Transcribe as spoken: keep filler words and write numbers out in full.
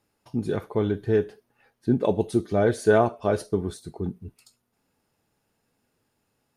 achten sie auf Qualität, sind aber zugleich sehr preisbewusste Kunden.